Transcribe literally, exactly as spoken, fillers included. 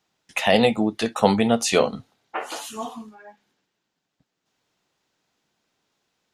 Keine gute Kombination.